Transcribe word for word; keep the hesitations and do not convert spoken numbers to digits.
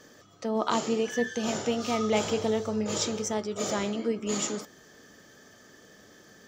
तो आप ये देख सकते हैं पिंक एंड ब्लैक के कलर कॉम्बिनेशन के साथ जो डिज़ाइनिंग हुई भी है शूज़